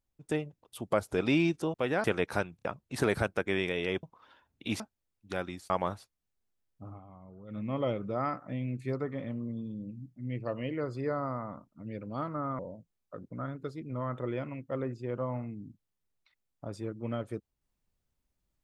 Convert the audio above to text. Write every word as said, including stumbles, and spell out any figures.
su pastelito, para allá, se le canta, y se le canta que diga y ahí, y ya listo, nada más. Ah, bueno, no, la verdad, en, fíjate que en mi, en mi familia, así a, a mi hermana o alguna gente así, no, en realidad nunca le hicieron así alguna fiesta